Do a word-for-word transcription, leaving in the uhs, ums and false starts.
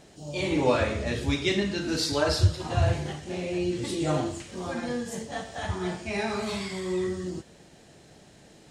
Anyway, as we get into this lesson today,